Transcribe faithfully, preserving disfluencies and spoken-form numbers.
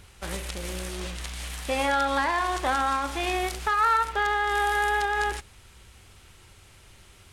Till out of his